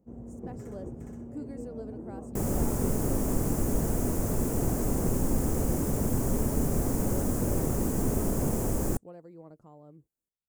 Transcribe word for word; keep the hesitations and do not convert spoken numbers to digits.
specialist. Cougars are living across whatever you want to call them.